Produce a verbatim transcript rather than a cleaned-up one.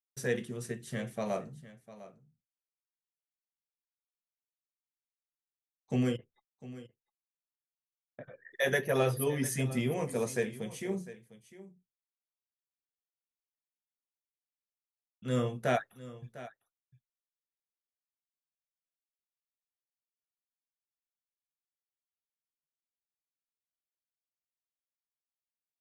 série que você tinha falado. Como é? É daquelas Zoey cento e um, aquela série infantil? Não, tá.